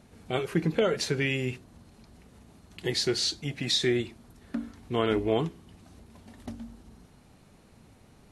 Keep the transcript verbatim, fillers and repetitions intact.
Uh, if we compare it to the Asus E P C nine oh one,